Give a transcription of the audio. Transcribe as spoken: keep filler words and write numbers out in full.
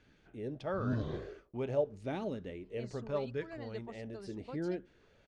in turn would help validate and propel Bitcoin and its inherent